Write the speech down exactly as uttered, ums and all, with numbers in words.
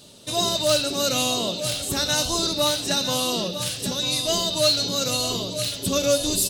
باب المراد سن قربان جمال توی باب المراد تو رو دوست